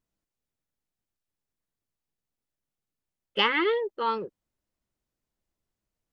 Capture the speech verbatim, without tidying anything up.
Cá con